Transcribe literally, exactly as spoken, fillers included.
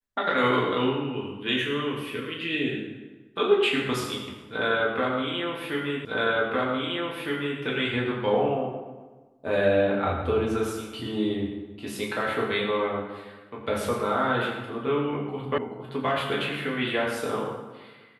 Cara, eu, eu vejo filme de todo tipo, assim. É, para mim, o filme, é, para mim, o filme tendo um enredo bom, é, atores assim que, que se encaixam bem no, no personagem, tudo, eu curto, eu curto bastante filmes de ação.